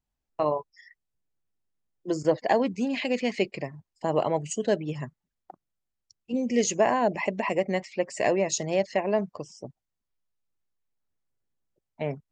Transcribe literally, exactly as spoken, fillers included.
اه بالظبط، او اديني حاجه فيها فكره فبقى مبسوطه بيها. انجلش بقى بحب حاجات نتفليكس قوي عشان هي فعلا قصه. مم.